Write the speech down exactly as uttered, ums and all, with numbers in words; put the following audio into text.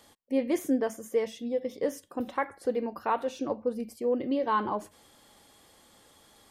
Wir wissen, dass es sehr schwierig ist, Kontakt zur demokratischen Opposition im Iran aufzunehmen.